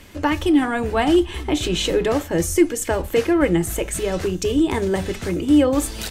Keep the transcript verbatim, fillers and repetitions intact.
Back in her own way, as she showed off her super svelte figure in a sexy L B D and leopard print heels,